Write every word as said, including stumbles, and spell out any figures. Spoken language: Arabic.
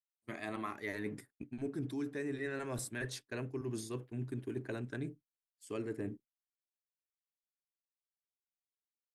انا مع يعني، ممكن تقول تاني لان انا ما سمعتش الكلام كله بالظبط، ممكن تقول الكلام تاني، السؤال ده تاني.